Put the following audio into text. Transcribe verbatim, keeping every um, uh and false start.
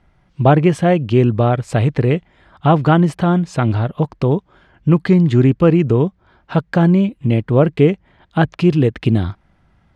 ᱵᱟᱨᱜᱮᱥᱟᱭ ᱜᱮᱞ ᱵᱟᱨ ᱥᱟᱹᱦᱤᱛᱨᱮ ᱟᱯᱷᱜᱟᱱᱤᱥᱛᱟᱱ ᱥᱟᱸᱜᱷᱟᱨ ᱚᱠᱛᱚ ᱱᱩᱠᱤᱱ ᱡᱩᱨᱤᱼᱯᱟᱹᱨᱤ ᱫᱚ ᱦᱟক্ᱠᱟᱱᱤ ᱱᱮᱴᱣᱟᱨᱠ ᱮ ᱟᱹᱛᱠᱤᱨ ᱞᱮᱫ ᱠᱤᱱᱟ ᱾